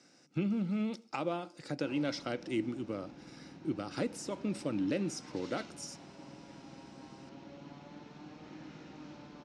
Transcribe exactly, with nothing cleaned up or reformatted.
Aber Katharina schreibt eben über, über Heizsocken von Lens Products.